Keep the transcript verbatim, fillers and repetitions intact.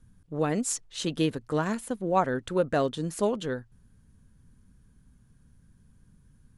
Once she gave a glass of water to a Belgian soldier.